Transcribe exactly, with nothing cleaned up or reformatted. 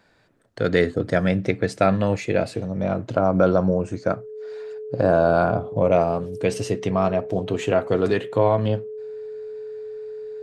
Te l'ho detto, ultimamente quest'anno uscirà secondo me altra bella musica. Eh, ora, queste settimane appunto uscirà quello del Comi.